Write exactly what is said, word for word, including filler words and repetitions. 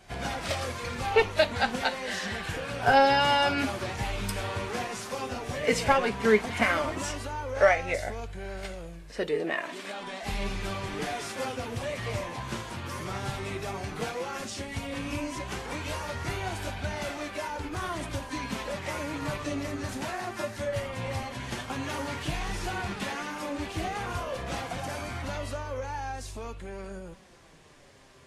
um, it's probably three pounds right here. So do the math.